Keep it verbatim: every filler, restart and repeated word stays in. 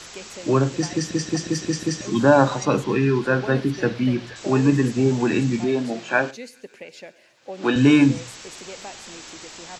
وركز كس كس كس كس كس كس وده خصائصه ايه وده ازاي تكسب بيه والميدل جيم والاند جيم ومش عارف واللين.